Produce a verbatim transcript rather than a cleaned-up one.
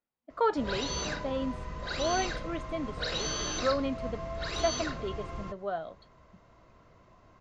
Accordingly, Spain's foreign tourist industry has grown into the second biggest in the world.